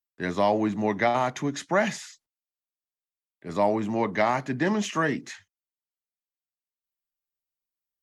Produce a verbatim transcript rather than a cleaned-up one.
There's always more God to express. There's always more God to demonstrate.